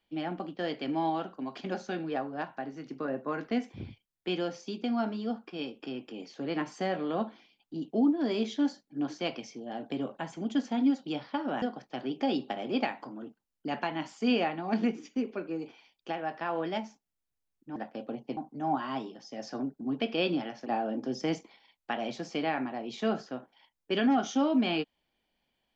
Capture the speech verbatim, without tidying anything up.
me da un poquito de temor, como que no soy muy audaz para ese tipo de deportes, pero sí tengo amigos que, que, que suelen hacerlo y uno de ellos, no sé a qué ciudad, pero hace muchos años viajaba a Costa Rica y para él era como la panacea, ¿no? Porque, claro, acá olas, no, las que hay por este no, no hay, o sea, son muy pequeñas las olas, entonces para ellos era maravilloso. Pero no, yo me